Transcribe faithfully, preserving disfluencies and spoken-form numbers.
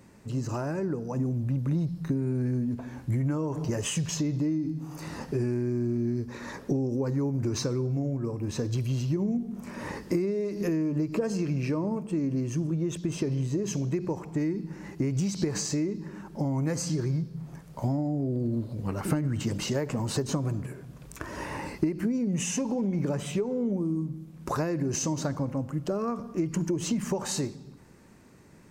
d'Israël, le royaume biblique euh, du Nord qui a succédé euh, au royaume de Salomon lors de sa division, et euh, les classes dirigeantes et les ouvriers spécialisés sont déportés et dispersés en Assyrie en, à la fin du huitième siècle, en sept cent vingt-deux. Et puis une seconde migration, euh, près de cent cinquante ans plus tard, est tout aussi forcée.